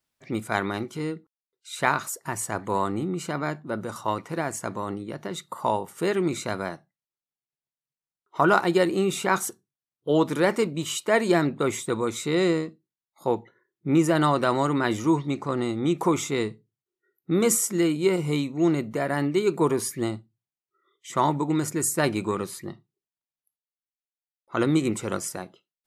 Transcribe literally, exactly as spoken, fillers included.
می‌فرمایند که شخص عصبانی می‌شود و به خاطر عصبانیتش کافر می‌شود. حالا اگر این شخص قدرت بیشتری هم داشته باشه، خب میزنه آدما رو مجروح میکنه، میکشه، مثل یه حیوان درنده گرسنه. شما بگو مثل سگ گرسنه. حالا میگیم چرا سگ؟